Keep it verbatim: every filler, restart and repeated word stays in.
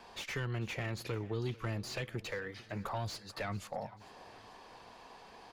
Sherman Chancellor Willy Brandt's secretary and caused his downfall.